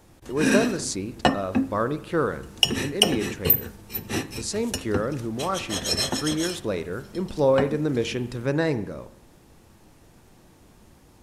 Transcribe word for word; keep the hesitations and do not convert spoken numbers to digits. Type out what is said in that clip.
It was then the seat of Barney Curran, an Indian trader, the same Curran whom Washington, three years later, employed in the mission to Venango.